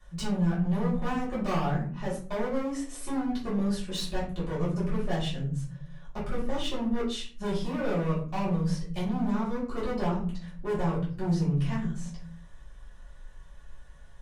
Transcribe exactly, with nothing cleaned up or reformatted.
do not know why the bar has always seemed the most respectable of the professions, a profession which the hero of almost any novel could adopt without losing caste.